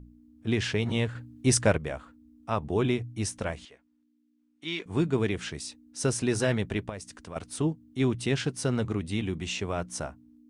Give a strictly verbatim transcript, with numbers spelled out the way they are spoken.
лишениях и скорбях, о боли и страхе. И, выговорившись, со слезами припасть к Творцу и утешиться на груди любящего Отца.